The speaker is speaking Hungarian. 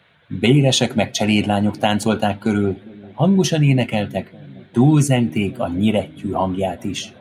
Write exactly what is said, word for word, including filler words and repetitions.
Béresek meg cselédlányok táncolták körül, hangosan énekeltek, túlzengték a nyirettyű hangját is.